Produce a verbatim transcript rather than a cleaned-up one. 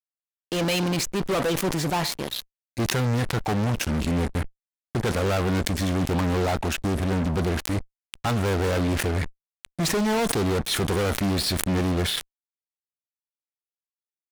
Είμαι η μνηστή του αδελφού της Βάσιας. Ήταν μια κακομότσον γυναίκα. Δεν καταλάβαινε τι της βγήκε ο Μανολάκος και ήθελε να την παντρευτεί, αν βέβαια αλήθευε. Είστε νεότεροι από τις φωτογραφίες της εφημερίδας.